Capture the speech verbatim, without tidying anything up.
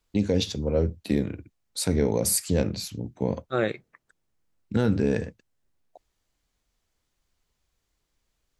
理解してもらうっていう作業が好きなんです、僕は。はい。なので、